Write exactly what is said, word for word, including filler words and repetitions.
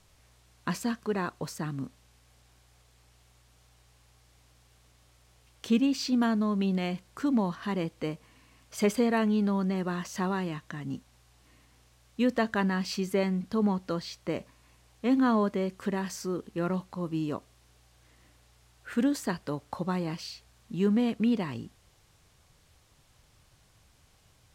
朝倉治。霧島の峰雲晴れて、せせらぎの音は爽やかに。豊かな自然友として、笑顔で暮らす喜びよ。ふるさと小林、夢未来。